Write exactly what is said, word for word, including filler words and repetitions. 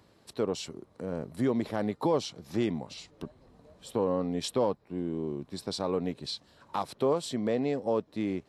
δεύτερος ε, βιομηχανικός δήμος στον ιστό του, της Θεσσαλονίκης. Αυτό σημαίνει ότι